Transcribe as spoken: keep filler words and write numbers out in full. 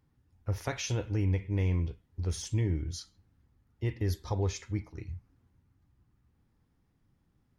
Affectionately nicknamed "The Snooze", it is published weekly.